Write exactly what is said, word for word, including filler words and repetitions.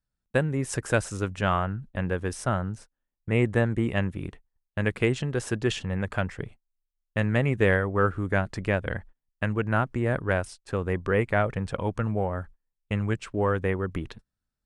Then these successes of John and of his sons made them be envied, and occasioned a sedition in the country. And many there were who got together, and would not be at rest till they brake out into open war, in which war they were beaten.